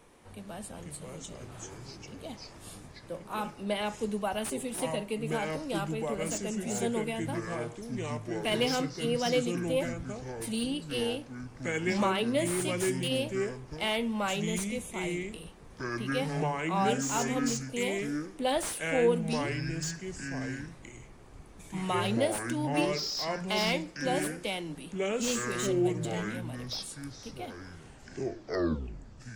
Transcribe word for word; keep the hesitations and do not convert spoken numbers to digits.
के पास आंसर हो जाएगा। ठीक है, तो आप मैं आपको दोबारा से फिर से करके दिखाता हूँ। यहाँ पे थोड़ा सा कंफ्यूजन हो गया था। पहले हम ए वाले लिखते हैं, three A minus six A and minus के फाइव ए। ठीक है, और अब हम लिखते हैं प्लस फोर बी माइनस के five minus to be and plus ten B. ये इक्वेशन बन जाएगी हमारे पास। ठीक है, तो